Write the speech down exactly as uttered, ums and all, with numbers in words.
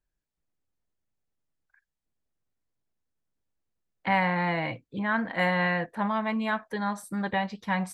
Ee, inan e, tamamen ne yaptığını aslında bence kendisi